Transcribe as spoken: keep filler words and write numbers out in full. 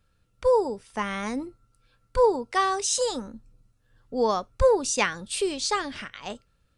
不烦，不高兴，我不想去上海。